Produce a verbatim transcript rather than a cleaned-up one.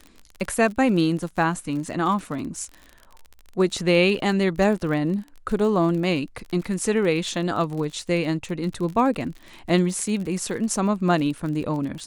except by means of fastings and offerings, which they and their brethren could alone make, in consideration of which they entered into a bargain, and received a certain sum of money from the owners.